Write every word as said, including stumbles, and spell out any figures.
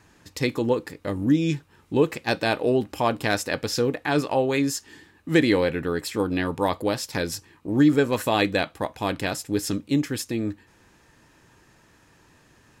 take a look, a re-look at that old podcast episode. As always, video editor extraordinaire Brock West has revivified that pro- podcast with some interesting